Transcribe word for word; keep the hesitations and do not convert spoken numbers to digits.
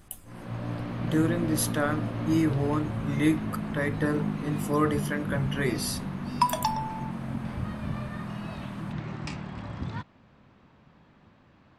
During this time he won league titles in four different countries.